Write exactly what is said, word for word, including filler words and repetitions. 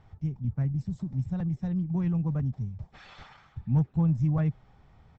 te bipai bisusu misala misala mi boye longo banite mokonzi wa